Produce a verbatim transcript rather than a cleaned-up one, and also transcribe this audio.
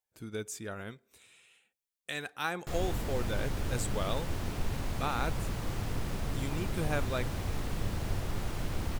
to that C R M. And I'm all for that as well, but you need to have like